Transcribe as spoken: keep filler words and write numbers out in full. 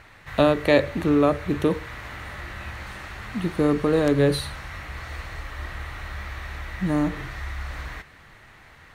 uh, kayak gelap gitu juga boleh ya guys. Nah